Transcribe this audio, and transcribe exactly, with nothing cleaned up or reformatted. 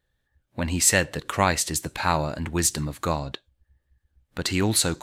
when he said that Christ is the power and wisdom of God, but he also